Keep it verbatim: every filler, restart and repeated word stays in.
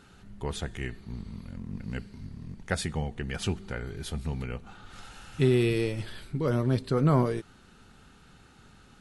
cosa que me, casi como que me asusta esos números. Eh, bueno, Ernesto, no...